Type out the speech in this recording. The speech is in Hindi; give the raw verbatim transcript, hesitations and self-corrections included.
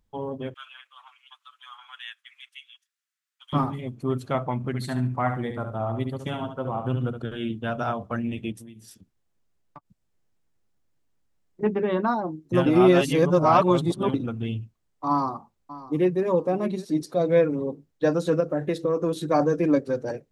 तो देखा जाए तो हम मतलब जो हमारे एकेडमी थी हाँ क्विज का कंपटीशन में पार्ट लेता था। अभी तो क्या मतलब आदत लग गई ज्यादा पढ़ने की क्विज। धीरे धीरे है ना, मतलब यार यही है, दादाजी को सेहत पढ़ाई लागू बहुत जिसको भी। आदत लग गई। हाँ, धीरे धीरे होता है ना, किसी चीज का अगर ज्यादा से ज्यादा प्रैक्टिस करो तो उसकी आदत ही लग जाता है।